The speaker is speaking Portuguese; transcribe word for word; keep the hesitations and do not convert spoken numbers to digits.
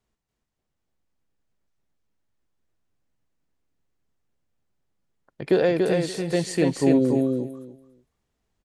É que, é, tens, tens sempre o,